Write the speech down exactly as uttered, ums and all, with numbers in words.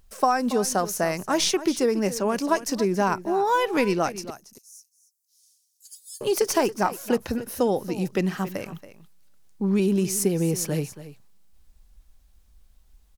find yourself saying, I should be doing this, or I'd like to do that, or I'd really like to do this. I want you to take that flippant thought that you've been having really seriously.